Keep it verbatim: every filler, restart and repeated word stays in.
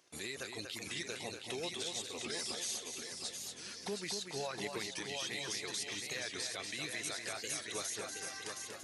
Vida com que lida com todos os problemas. Como escolhe com inteligência os critérios cabíveis a cada situação.